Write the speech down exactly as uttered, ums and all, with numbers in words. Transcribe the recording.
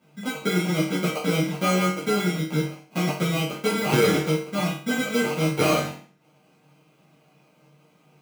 Two. Done.